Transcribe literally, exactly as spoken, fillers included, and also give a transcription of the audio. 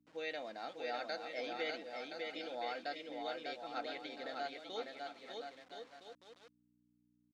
හොයනවා නම් ඔයාටත් ඇයි බැරි ඇයි බැරි ඔයාලටත් පුළුවන් මේක හරියට ඉගෙන ගන්නත්